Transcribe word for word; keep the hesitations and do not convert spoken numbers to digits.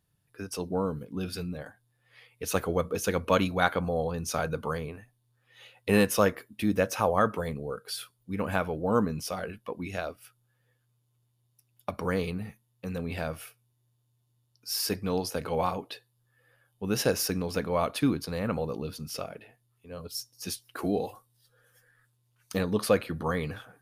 because it's a worm. It lives in there. It's like a web, it's like a buddy whack-a-mole inside the brain. And it's like, dude, that's how our brain works. We don't have a worm inside it, but we have a brain, and then we have signals that go out. Well, this has signals that go out too. It's an animal that lives inside. You know, it's, it's just cool. And it looks like your brain.